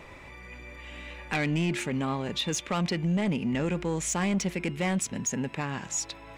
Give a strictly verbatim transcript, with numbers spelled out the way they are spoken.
Our need for knowledge has prompted many notable scientific advancements in the past.